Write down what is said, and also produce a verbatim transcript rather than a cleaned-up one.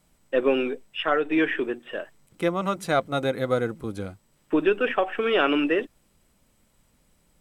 এবং শারদীয় শুভেচ্ছা। কেমন হচ্ছে আপনাদের এবারের পূজা? পুজো তো সবসময় আনন্দের।